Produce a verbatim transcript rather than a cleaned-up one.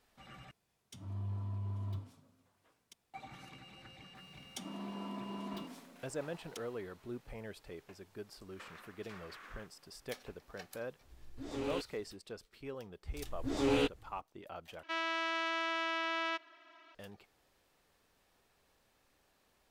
As I mentioned earlier, blue painter's tape is a good solution for getting those prints to stick to the print bed. In most cases, just peeling the tape up will enough to pop the object. And